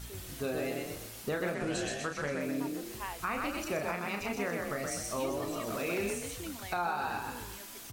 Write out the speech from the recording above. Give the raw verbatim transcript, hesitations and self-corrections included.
good. They're going to boost for trade. I think it's good. I'm anti-Derek Chris always. Uh,